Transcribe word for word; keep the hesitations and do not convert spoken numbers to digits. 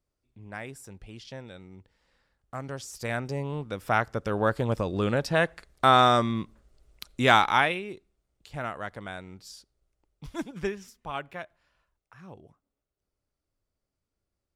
nice and patient and understanding the fact that they're working with a lunatic. Um, yeah, I cannot recommend this podcast. Ow.